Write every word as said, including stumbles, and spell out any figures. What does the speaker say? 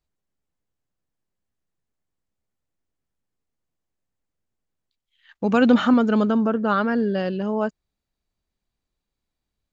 وبرضه محمد رمضان برضه عمل اللي هو